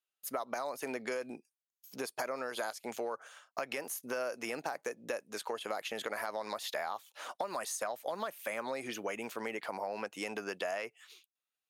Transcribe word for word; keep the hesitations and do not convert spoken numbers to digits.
It's about balancing the good this pet owner is asking for against the the impact that, that this course of action is going to have on my staff, on myself, on my family who's waiting for me to come home at the end of the day.